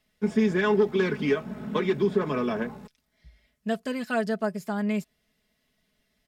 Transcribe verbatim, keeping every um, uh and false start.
हैं उनको क्लियर किया और ये दूसरा मरहला है। दफ्तर ख़ारजा पाकिस्तान ने